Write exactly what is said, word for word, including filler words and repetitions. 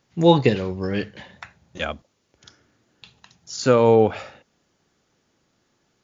We'll get over it. Yeah. So